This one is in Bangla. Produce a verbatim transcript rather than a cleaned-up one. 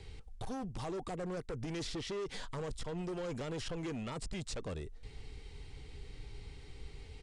খুব ভালো কাটানো একটা দিনের শেষে আমার ছন্দময় গানের সঙ্গে নাচতে ইচ্ছা করে।